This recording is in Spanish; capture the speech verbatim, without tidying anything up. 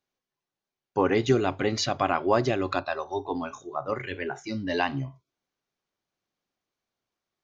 Por ello la prensa paraguaya lo catalogó como el jugador revelación del año.